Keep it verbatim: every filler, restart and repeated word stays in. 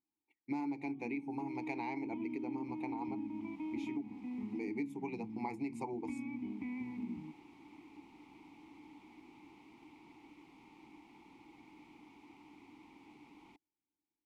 مهما كان تاريخه، مهما كان عامل قبل كده، مهما كان عمل، بيشيلوه، بينسوا كل ده، هم عايزين يكسبوا بس.